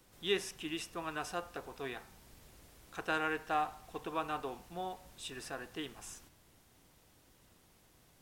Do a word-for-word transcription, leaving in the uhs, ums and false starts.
イエス・キリストがなさったことや語られた言葉なども記されています。